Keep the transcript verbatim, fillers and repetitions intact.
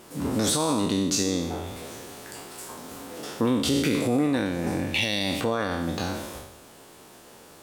무서운 일인지 우리는 깊이 고민을 해 보아야 합니다.